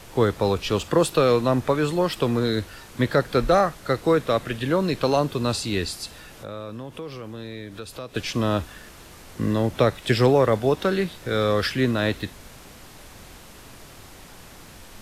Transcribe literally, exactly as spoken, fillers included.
Ой, получилось. Просто нам повезло, что мы, мы как-то, да, какой-то определенный талант у нас есть. Но тоже мы достаточно, ну так, тяжело работали, шли на эти